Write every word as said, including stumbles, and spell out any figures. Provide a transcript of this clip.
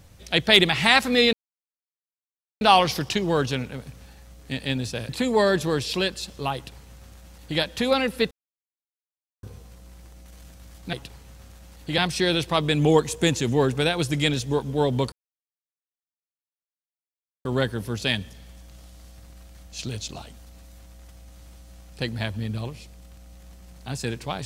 They paid him a half a million dollars for two words in, in, in this ad. Two words were Schlitz Light. He got two hundred fifty dollars. I'm sure there's probably been more expensive words, but that was the Guinness World Book record for saying Schlitz Light. Take me half a million dollars. I said it twice.